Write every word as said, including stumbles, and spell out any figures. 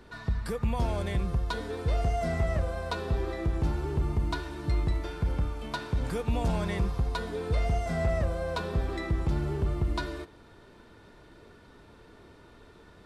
Good morning. Good morning.